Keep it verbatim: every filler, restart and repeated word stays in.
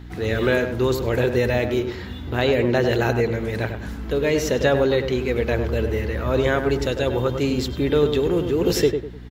मेरा दोस्त ऑर्डर दे रहा है कि भाई अंडा जला देना मेरा। तो गाइस चाचा बोले ठीक है बेटा हम कर दे रहे हैं। और यहाँ पर चाचा बहुत ही स्पीडो जोरों जोरों से